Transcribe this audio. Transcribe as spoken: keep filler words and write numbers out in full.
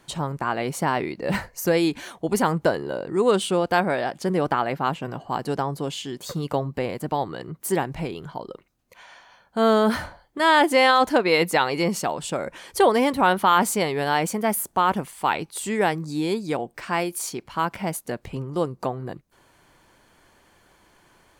常打雷下雨的，所以我不想等了。如果说待会儿真的有打雷发生的话，就当作是天公伯在帮我们自然配音好了。嗯、呃，那今天要特别讲一件小事儿，就我那天突然发现，原来现在 Spotify 居然也有开启 Podcast 的评论功能。